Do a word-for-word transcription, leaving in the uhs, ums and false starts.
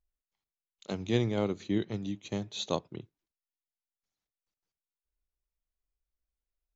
I'm getting out of here and you can't stop me.